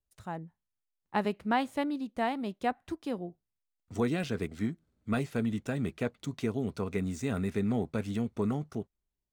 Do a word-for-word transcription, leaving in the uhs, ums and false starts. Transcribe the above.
Austral. Avec My Family Time et Cap Tuquero. Voyage avec vue, My Family Time et Cap Tuquero ont organisé un événement au pavillon Ponant pour